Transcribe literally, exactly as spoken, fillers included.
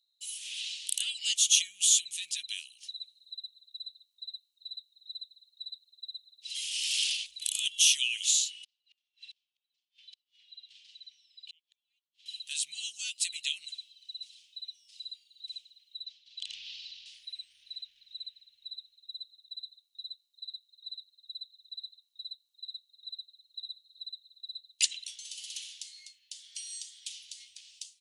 Now let's choose something to build. Good choice. There's more work to be done.